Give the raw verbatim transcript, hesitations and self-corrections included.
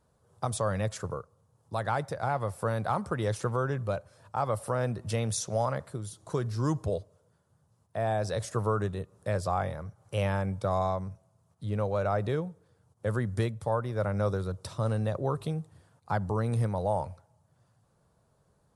I'm sorry, an extrovert. Like I, t- I have a friend, I'm pretty extroverted, but I have a friend, James Swanwick, who's quadruple as extroverted as I am. And um, you know what I do? Every big party that I know there's a ton of networking, I bring him along.